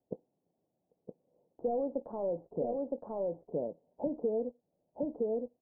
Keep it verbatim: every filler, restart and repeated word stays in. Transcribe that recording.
Joe is a college kid. Joe is a college kid. Hey kid. Hey kid.